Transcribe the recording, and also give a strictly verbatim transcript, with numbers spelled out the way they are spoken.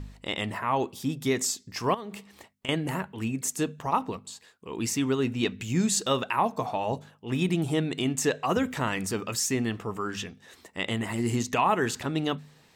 and how he gets drunk, and that leads to problems. We see really the abuse of alcohol leading him into other kinds of, of sin and perversion, and his daughters coming up